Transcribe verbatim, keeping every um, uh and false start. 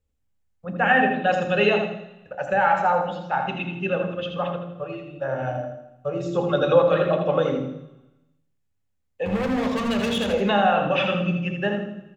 وانت عارف انها سفريه تبقى ساعه، ساعه ونص، ساعتين بالكثير لو انت ماشي براحتك في الطريق ال- الطريق السخنه ده اللي هو طريق القطاميه. المهم وصلنا يا باشا، لقينا البحر نضيف جدا،